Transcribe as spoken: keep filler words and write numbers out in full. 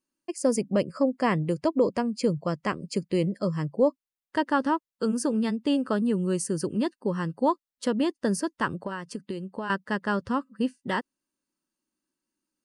Do dịch bệnh không cản được tốc độ tăng trưởng quà tặng trực tuyến ở Hàn Quốc. KakaoTalk, ứng dụng nhắn tin có nhiều người sử dụng nhất của Hàn Quốc, cho biết tần suất tặng quà trực tuyến qua KakaoTalk Gift đã